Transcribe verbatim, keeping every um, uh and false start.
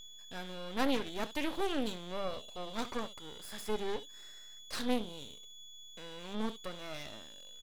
あの何よりやってる本人もこうワクワクさせるために、うん、もっとね